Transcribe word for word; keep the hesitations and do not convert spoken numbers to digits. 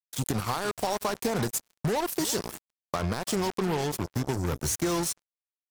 You can hire qualified candidates more efficiently by matching open roles with people who have the skills,